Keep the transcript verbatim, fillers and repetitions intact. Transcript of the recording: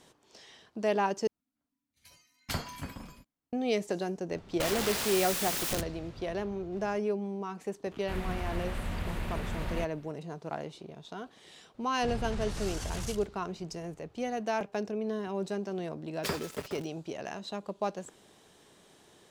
De la ce... Nu este o geantă de piele, deși iau și articole din piele, dar eu mă axez pe piele mai ales, și materiale bune și naturale și așa, mai ales la încălțăminte. Sigur că am și genți de piele, dar pentru mine o geantă nu e obligatoriu să fie din piele, așa că poate să...